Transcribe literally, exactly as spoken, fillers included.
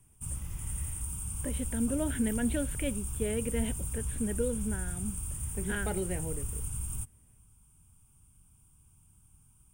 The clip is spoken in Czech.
Takže tam bylo nemanželské dítě, kde otec nebyl znám. Takže a... spadl z jahody.